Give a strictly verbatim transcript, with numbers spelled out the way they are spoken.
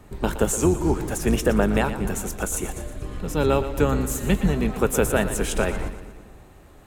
Macht das so gut, dass wir nicht einmal merken, dass es passiert. Das erlaubt uns, mitten in den Prozess einzusteigen.